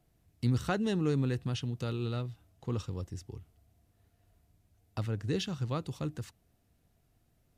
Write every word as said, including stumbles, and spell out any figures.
אם אחד מהם לא ימלא את מה שמוטל עליו, כל החברה תסבול. אבל כדי שהחברה תוכל לתפקד,